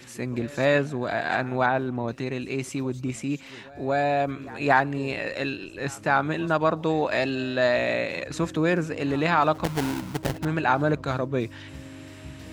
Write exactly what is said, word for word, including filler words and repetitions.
سنجل فاز وانواع المواتير الاي سي والدي سي. ويعني استعملنا برضو السوفت ويرز اللي ليها علاقه بتتميم الاعمال الكهربائيه.